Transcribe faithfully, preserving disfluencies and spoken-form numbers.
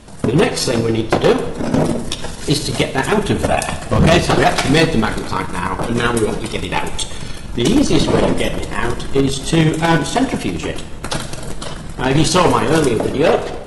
The next thing we need to do is to get that out of there. Okay, so we actually made the magnetite now, and now we want to get it out. The easiest way of getting it out is to um, centrifuge it. Uh, if you saw my earlier video,